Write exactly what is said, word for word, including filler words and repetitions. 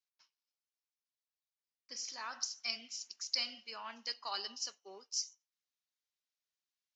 The slab's ends extend beyond the column supports.